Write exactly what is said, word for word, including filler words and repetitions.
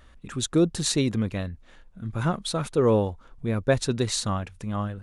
It was good to see them again, and perhaps after all we are better this side of the island.